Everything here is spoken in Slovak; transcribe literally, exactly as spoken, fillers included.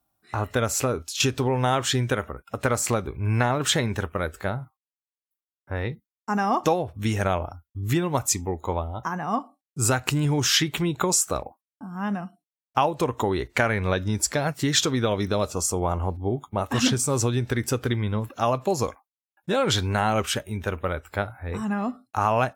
A teraz sleduj, čiže to bol najlepší interpret. A teraz sleduj, najlepšia interpretka, hej? Ano. To vyhrala Vilma Cibulková. Ano. Za knihu Šik mi kostel. Áno. Autorkou je Karin Lednická, tiež to vydalo vydavateľstvo One Hot Book, má to šestnásť hodín tridsaťtri minút, ale pozor, nielenže najlepšia interpretka, hej, ano. Ale